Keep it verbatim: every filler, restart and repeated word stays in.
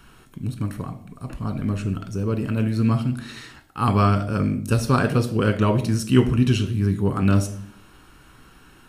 muss man vorab abraten, immer schön selber die Analyse machen. Aber ähm, das war etwas, wo er, glaube ich, dieses geopolitische Risiko anders